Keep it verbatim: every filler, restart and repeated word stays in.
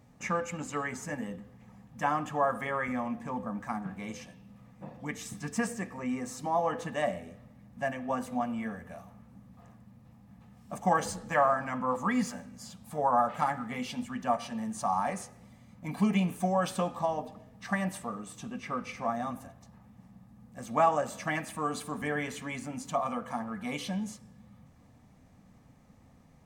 Church Missouri Synod down to our very own Pilgrim congregation, which statistically is smaller today than it was one year ago. Of course, there are a number of reasons for our congregation's reduction in size, including four so-called transfers to the Church Triumphant, as well as transfers for various reasons to other congregations,